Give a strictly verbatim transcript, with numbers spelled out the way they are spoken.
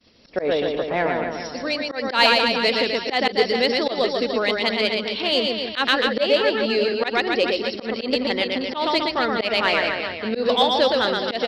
for parents. The Greensboro Diocese Bishop said that the dismissal of the superintendent came after they reviewed recommendations from an independent consulting firm they hired. The move also comes just